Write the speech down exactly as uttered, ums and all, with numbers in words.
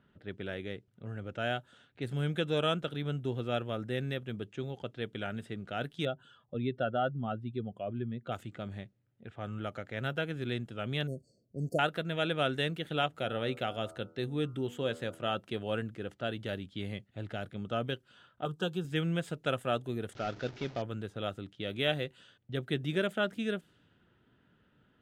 कतरे पिलाए गए। उन्होंने बताया कि इस मुहिम के दौरान तकरीबन दो हज़ार वालिदैन ने अपने बच्चों को कतरे पिलाने से इनकार किया और ये तादाद माजी के मुकाबले में काफ़ी कम है। इरफानुल्लाह का कहना था कि ज़िले इंतज़ामिया ने इनकार करने वाले वालिदैन के खिलाफ कार्रवाई का आगाज़ करते हुए दो सौ ऐसे अफराद के वारंट गिरफ्तारी जारी किए हैं। एहलकार के मुताबिक अब तक इस ज़िम्न में सत्तर अफराद को गिरफ्तार करके पाबंद सलासल किया गया है, जबकि दीगर अफराद की गिरफ्तार